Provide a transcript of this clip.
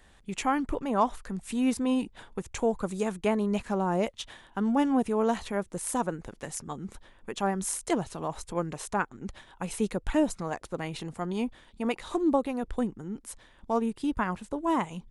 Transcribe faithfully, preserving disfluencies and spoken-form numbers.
You try and put me off, confuse me with talk of Yevgeny Nikolaevich, and when with your letter of the seventh of this month, which I am still at a loss to understand, I seek a personal explanation from you, you make humbugging appointments while you keep out of the way.